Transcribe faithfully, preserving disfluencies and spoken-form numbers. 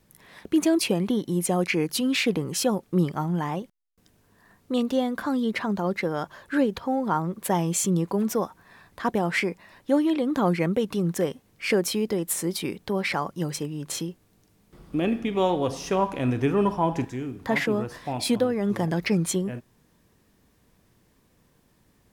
并将权力移交至军事领袖敏昂莱。缅甸抗议倡导者瑞通昂在悉尼工作，他表示，由于领导人被定罪，社区对此举多少有些预期。他说，许多人感到震惊。